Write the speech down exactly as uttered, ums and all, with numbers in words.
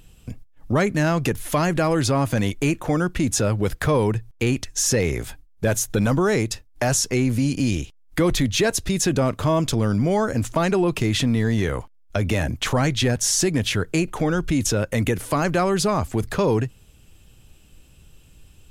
Right now, get five dollars off any eight-corner pizza with code eight save. That's the number eight, S A V E. Go to jets pizza dot com to learn more and find a location near you. Again, try Jet's signature eight-corner pizza and get five dollars off with code